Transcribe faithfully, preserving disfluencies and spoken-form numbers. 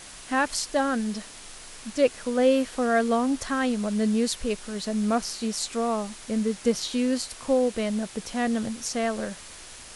Half stunned, Dick lay for a long time on the newspapers and musty straw in the disused coal bin of the tenement cellar.